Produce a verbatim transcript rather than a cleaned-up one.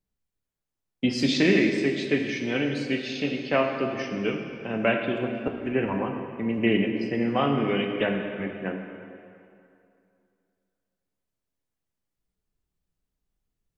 İsviçre'yi İsveç'te düşünüyorum. İsveç için iki hafta düşündüm. Yani belki uzatabilirim ama emin değilim. Senin var mı böyle gelme planı?